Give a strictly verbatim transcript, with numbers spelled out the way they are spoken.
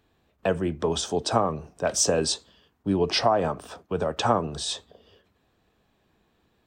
every boastful tongue that says, "We will triumph with our tongues,"